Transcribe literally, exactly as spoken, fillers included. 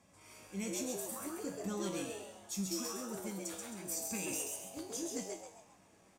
And that you will find the ability to travel within time and space into the